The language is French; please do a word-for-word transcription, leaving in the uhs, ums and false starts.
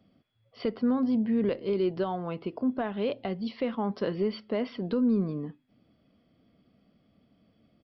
Cette mandibule et les dents ont été comparées à différentes espèces d'hominines.